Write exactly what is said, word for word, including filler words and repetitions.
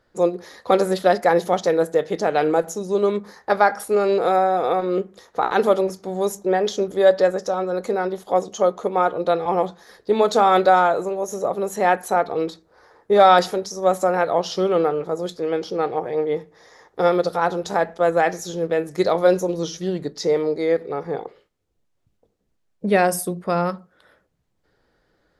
So, und konnte sich vielleicht gar nicht vorstellen, dass der Peter dann mal zu so einem erwachsenen, äh, ähm, verantwortungsbewussten Menschen wird, der sich da um seine Kinder und die Frau so toll kümmert und dann auch noch die Mutter und da so ein großes offenes Herz hat. Und ja, ich finde sowas dann halt auch schön und dann versuche ich den Menschen dann auch irgendwie äh, mit Rat und Tat beiseite zu stehen, wenn es geht, auch wenn es um so schwierige Themen geht. Na ja. Ja, super.